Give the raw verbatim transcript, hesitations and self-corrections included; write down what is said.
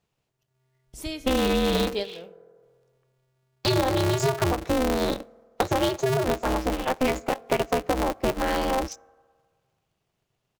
Sí, sí, eh, entiendo. Y al inicio como que, o sea, de hecho cuando estamos en la fiesta, pero fue como que más